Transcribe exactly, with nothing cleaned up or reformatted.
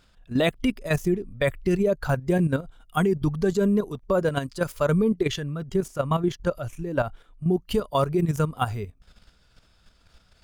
Lactic acid bacteria खाद्यान्न आणि दुग्धजन्य उत्पादनांच्या फर्मेंटेशनमध्ये समाविष्ट असलेला मुख्य ऑर्गेनिझम आहे.